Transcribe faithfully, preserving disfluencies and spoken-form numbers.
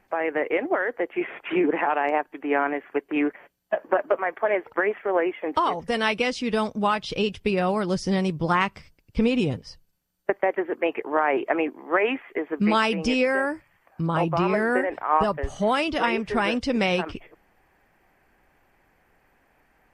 by the N-word that you spewed out, I have to be honest with you. But but my point is race relations. Oh, then I guess you don't watch H B O or listen to any black comedians. But that doesn't make it right. I mean, race is a big my thing. Dear, my Obama's dear, the point race I am trying to make.